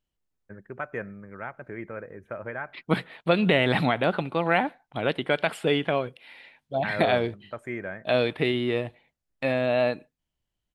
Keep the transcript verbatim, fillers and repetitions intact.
Cứ bắt tiền Grab các thứ thì tôi lại sợ hơi đắt. Vấn đề là ngoài đó không có Grab, ngoài đó chỉ có taxi thôi. Và À ừ, ừ taxi đấy. ừ thì ờ,